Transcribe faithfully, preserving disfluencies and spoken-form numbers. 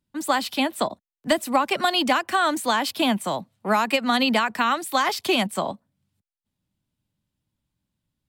slash cancel. That's rocketmoney.com slash cancel. rocketmoney.com slash cancel.